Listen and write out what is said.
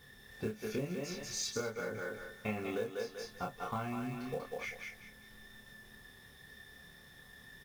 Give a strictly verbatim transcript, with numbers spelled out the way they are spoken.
The Finns spoke and lit a pine torch.